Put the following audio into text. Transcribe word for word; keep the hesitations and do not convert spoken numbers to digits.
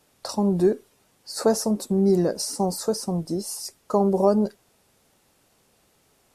trente-deux, soixante mille cent soixante-dix Cambronne-Larcy